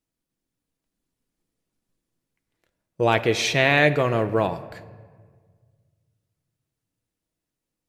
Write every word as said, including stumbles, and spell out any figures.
Like a shag on a rock.